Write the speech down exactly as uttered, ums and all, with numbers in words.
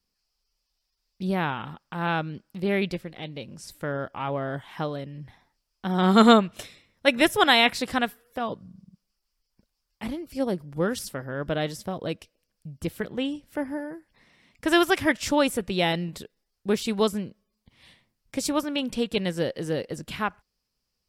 Yeah, um, very different endings for our Helen. Um, like this one, I actually kind of felt, I didn't feel like worse for her, but I just felt like differently for her. Because it was like her choice at the end where she wasn't, because she wasn't being taken as a, as a, as a cap.